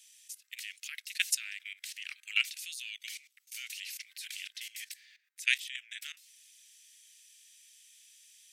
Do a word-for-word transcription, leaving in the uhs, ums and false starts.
in dem Praktiker zeigen, wie ambulante Versorgung wirklich funktioniert. Die Zeitschirmnenner